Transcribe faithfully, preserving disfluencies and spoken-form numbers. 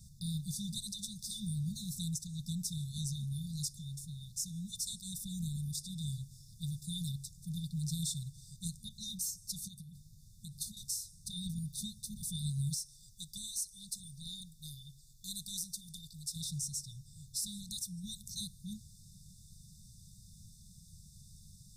Uh, if you get a digital camera, one of the things to look into is a wireless card for it. So when we take a photo in our studio of a product for documentation, it uploads to Flickr, it tweets to all of our cute Twitter followers, it goes onto our blog now, and it goes into our documentation system. So that's one click, one